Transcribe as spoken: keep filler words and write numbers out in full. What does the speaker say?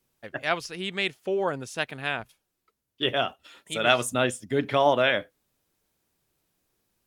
I was he made four in the second half. Yeah, he so was, that was nice. Good call there.